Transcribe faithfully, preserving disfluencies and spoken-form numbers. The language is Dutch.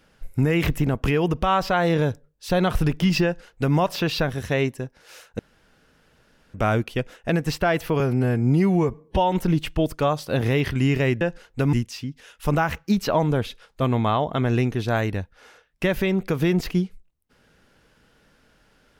negentien april. De paaseieren zijn achter de kiezen. De matzes zijn gegeten. Buikje. En het is tijd voor een uh, nieuwe Pantelic podcast. Een reguliere de editie. Vandaag iets anders dan normaal. Aan mijn linkerzijde Kevin Kavinski.